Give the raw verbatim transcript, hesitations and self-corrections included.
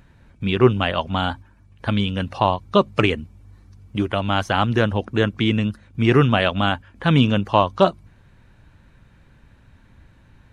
มีรุ่นใหม่ออกมาถ้ามีเงินพอก็เปลี่ยนอยู่ต่อมาสามเดือนหกเดือนปีนึงมีรุ่นใหม่ออกมาถ้ามีเงินพอก็